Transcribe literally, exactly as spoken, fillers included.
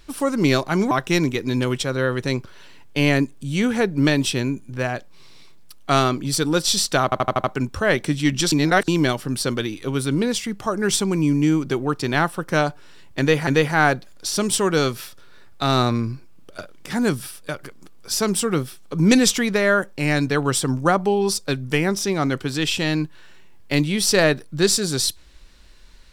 before the meal, I'm walking in and getting to know each other, everything. And you had mentioned that um, you said, let's just stop up and pray, because you just an email from somebody. It was a ministry partner, someone you knew that worked in Africa, and they had, they had some sort of um, uh, kind of uh, some sort of ministry there, and there were some rebels advancing on their position. And you said, this is a